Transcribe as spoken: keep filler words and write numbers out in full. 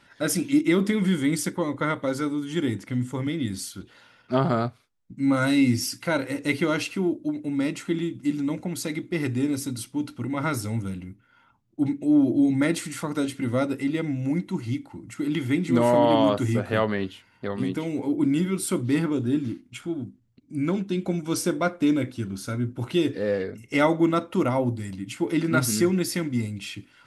Assim, e- eu tenho vivência com a, com a rapaziada do direito, que eu me formei nisso. Aham. Mas, cara, é, é que eu acho que o, o, o médico ele, ele não consegue perder nessa disputa por uma razão, velho. O, o, o médico de faculdade privada, ele é muito rico. Tipo, ele vem de uma família muito Nossa, rica. realmente, realmente. Então, o o nível de soberba dele, tipo, não tem como você bater naquilo, sabe? Porque É. é algo natural dele. Tipo, ele nasceu Uhum. nesse ambiente.